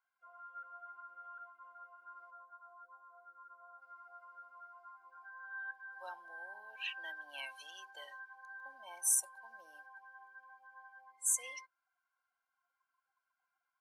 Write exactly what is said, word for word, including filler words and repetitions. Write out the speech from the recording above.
O amor na minha vida começa comigo. Sei